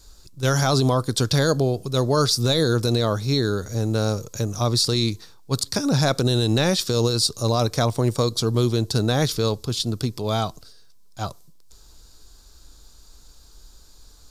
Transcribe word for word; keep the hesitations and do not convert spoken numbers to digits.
their housing markets are terrible. They're worse there than they are here. And, uh, and obviously what's kind of happening in Nashville is a lot of California folks are moving to Nashville, pushing the people out, out.